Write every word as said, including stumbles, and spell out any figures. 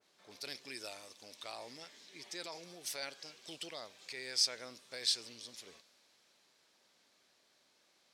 com tranquilidade, com calma e ter alguma oferta cultural, que é essa a grande pecha de Mozambique.